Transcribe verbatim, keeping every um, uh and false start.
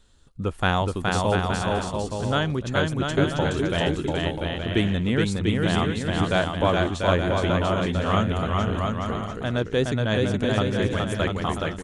The fowls of the Saltire, a name which has the twofold advantage of being the nearest to being found to that by which they have been known in their own country, and of designating the country whence they come.